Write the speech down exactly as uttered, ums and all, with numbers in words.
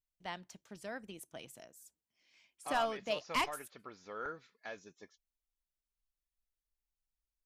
them to preserve these places. So um, it's they also ex- harder to preserve as it's. Ex-